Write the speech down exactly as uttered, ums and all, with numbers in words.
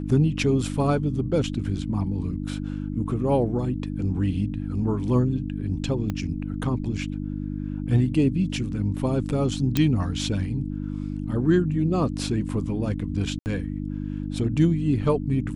Then he chose five of the best of his Mamelukes, who could all write and read, and were learned, intelligent, accomplished. And he gave each of them five thousand dinars, saying, I reared you not save for the like of this day. So do ye help me